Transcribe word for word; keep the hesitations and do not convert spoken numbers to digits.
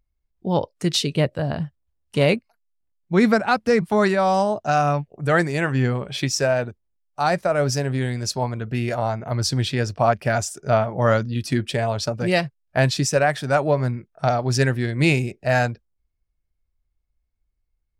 Well, did she get the gig? We have an update for y'all. Uh, during the interview, she said, I thought I was interviewing this woman to be on, I'm assuming she has a podcast uh, or a YouTube channel or something. Yeah. And she said, actually, that woman uh, was interviewing me. And